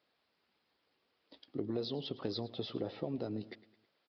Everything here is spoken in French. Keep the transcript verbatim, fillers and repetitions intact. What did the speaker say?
Le blason se présente sous la forme d'un écu.